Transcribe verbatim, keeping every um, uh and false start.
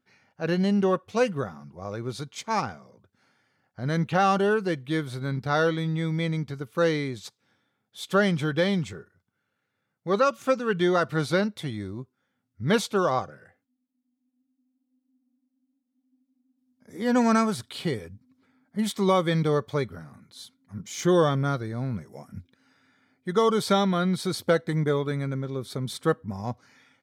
at an indoor playground while he was a child, an encounter that gives an entirely new meaning to the phrase stranger danger. Without further ado, I present to you Mister Otter. You know, when I was a kid, I used to love indoor playgrounds. I'm sure I'm not the only one. You go to some unsuspecting building in the middle of some strip mall,